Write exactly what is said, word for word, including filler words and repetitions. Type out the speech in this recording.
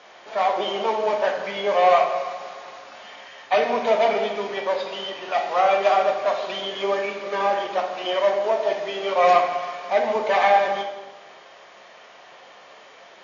تعظيما وتكبيرا. المتفرد بتصريف الأحوال على التفصيل والإجمال تقديرا وتدبيرا. المتعالي